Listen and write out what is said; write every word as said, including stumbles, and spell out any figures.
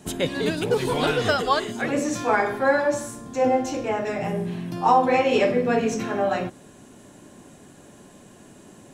Only one. This is for our first dinner together, and already everybody's kind of like